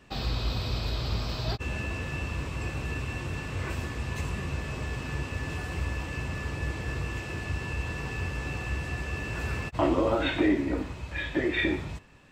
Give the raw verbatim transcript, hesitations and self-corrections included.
Aloha Stadium Station.